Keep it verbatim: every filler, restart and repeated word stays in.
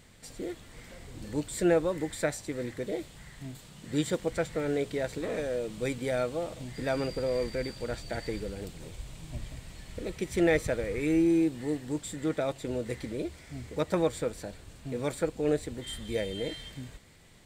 books नेब books आसी बोल करे दुई सौ पचास टका नहीं कि आसले बही दिया हम पिला ऑलरेडी पढ़ा स्टार्ट हो गला कि ना सर यही बुक्स जोटा अच्छे मुझे देखनी गत वर्ष सर ए वर्ष कौन बुक्स दिया है